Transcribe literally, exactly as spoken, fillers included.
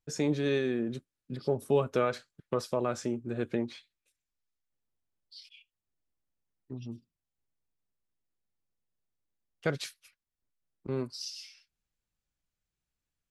assim, de, de, de conforto, eu acho que posso falar assim, de repente. Uhum. Quero te... Hum.